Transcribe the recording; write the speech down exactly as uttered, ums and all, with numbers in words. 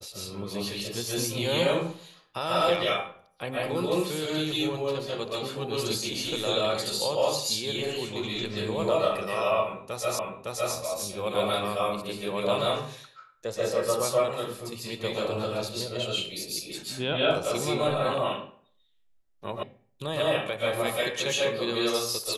Das muss ich jetzt wissen hier. Ah, ja. Ein, Ein Grund, Grund für die hohen Temperaturen ist die tiefe Lage des Ortes. Jericho liegt im Jordangraben. Das ist, das ist im Jordangraben, nicht im Jordan. Das ist etwa zweihundertfünfzig Meter unterhalb des Meeresspiegels liegt. Ja, das sieht man mal an. Okay. Naja, gleich mal Fact gecheckt und wieder was dazu.